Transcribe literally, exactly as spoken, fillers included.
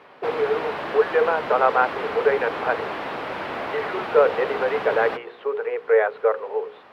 उनीहरू मूल्यमा तलमाथि हुँदैनन् भने निःशुल्क डेलिभरीका लागि सुध्ने प्रयास गर्नुहोस्।